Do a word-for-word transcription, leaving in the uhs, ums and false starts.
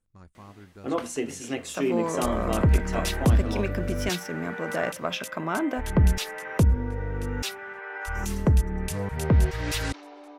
And obviously this is an extreme example I picked up quite a lot. Какими компетенциями обладает ваша команда?